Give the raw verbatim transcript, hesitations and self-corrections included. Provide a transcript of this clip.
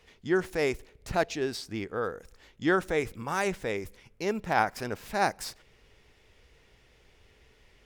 Your faith touches the earth. Your faith, my faith, impacts and affects